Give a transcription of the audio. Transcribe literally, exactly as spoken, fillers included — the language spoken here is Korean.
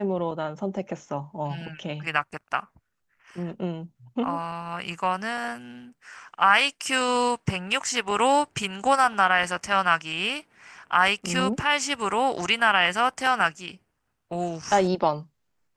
으로 난 선택했어. 어, 음, 오케이. 그게 낫겠다. 응, 응. 어, 이거는 아이큐 백육십으로 빈곤한 나라에서 태어나기, 아이큐 응? 팔십으로 우리나라에서 태어나기. 오우, 나 이 번.